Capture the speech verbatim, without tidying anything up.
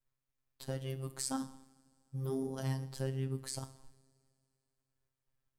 tørrbuksa, nå en tørrbuksa.